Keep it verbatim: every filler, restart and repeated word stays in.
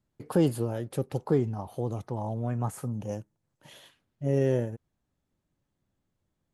クイズは一応得意な方だとは思いますんで。ええ